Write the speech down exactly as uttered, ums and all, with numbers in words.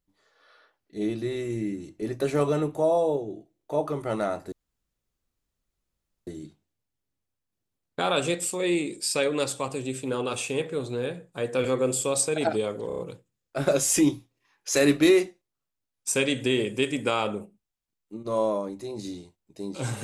Ele, ele tá jogando qual, qual campeonato aí? Cara, a gente foi, saiu nas quartas de final na Champions, né? Aí tá jogando só a Série B agora. Assim, Série B? Série D, D de dado. Não, entendi, entendi.